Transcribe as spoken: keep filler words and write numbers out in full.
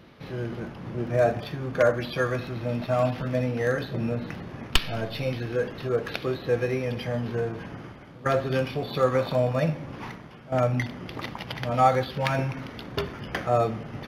We've had two garbage services in town for many years, and this uh, changes it to exclusivity in terms of residential service only. Um, on August first of